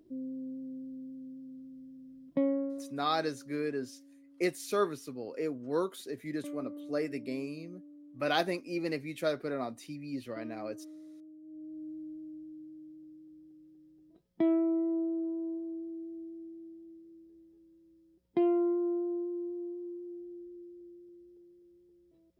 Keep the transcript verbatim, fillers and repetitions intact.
It's not as good as it's serviceable. It works if you just want to play the game. But I think even if you try to put it on T Vs right now, it's